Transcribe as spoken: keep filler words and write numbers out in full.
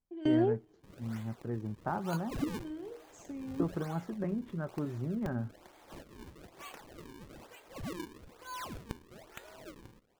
que era quem apresentava, né? Sim. Sofreu um acidente na cozinha.